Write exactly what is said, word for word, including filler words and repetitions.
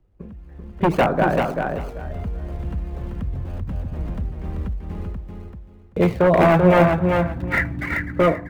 Peace out, guys. Peace out, guys. It's so awesome.